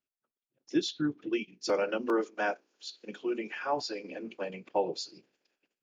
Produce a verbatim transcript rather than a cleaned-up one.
This group leads on a number of matters, including housing and planning policy.